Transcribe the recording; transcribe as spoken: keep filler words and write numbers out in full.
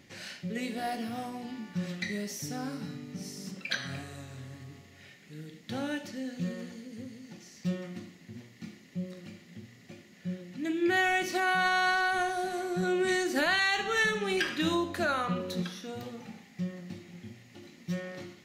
Leave at home your sons and your daughters. The merry time is had when we do come to shore.